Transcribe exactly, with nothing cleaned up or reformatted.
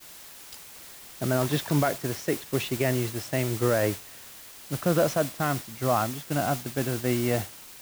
And then I'll just come back to the sixth brush again, use the same grey. Because that's had time to dry, I'm just going to add a bit of the uh,